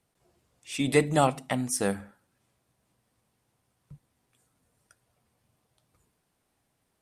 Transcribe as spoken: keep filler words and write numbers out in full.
She did not answer.